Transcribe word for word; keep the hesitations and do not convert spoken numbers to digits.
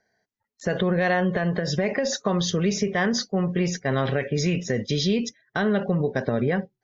S'atorgaran tantes beques com sol·licitants complisquen els requisits exigits en la convocatòria.